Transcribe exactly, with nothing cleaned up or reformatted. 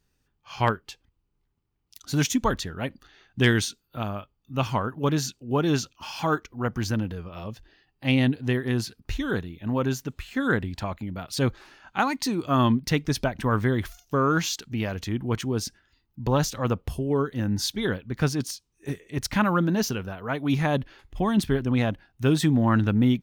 heart. So there's two parts here, right? There's uh, the heart. What is what is heart representative of? And there is purity. And what is the purity talking about? So I like to um, take this back to our very first beatitude, which was, blessed are the poor in spirit, because it's it's kind of reminiscent of that, right? We had poor in spirit, then we had those who mourn, the meek,